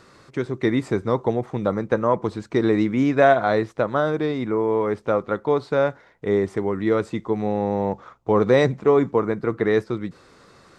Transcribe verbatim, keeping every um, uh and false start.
Mucho eso que dices, ¿no? ¿Cómo fundamenta? No, pues es que le di vida a esta madre y luego esta otra cosa, eh, se volvió así como por dentro y por dentro creé estos bichos